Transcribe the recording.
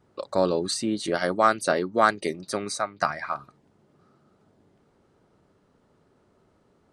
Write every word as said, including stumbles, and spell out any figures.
個老師住喺灣仔灣景中心大廈